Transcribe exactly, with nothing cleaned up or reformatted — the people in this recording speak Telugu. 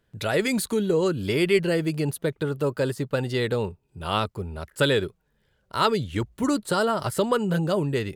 డ్రైవింగ్ స్కూల్లో లేడీ డ్రైవింగ్ ఇన్స్ట్రక్టర్తో కలిసి పని చేయడం నాకు నచ్చలేదు. ఆమె ఎప్పుడూ చాలా అసంబంధంగా ఉండేది.